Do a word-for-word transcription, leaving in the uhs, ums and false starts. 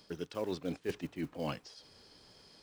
The total's been fifty-two points.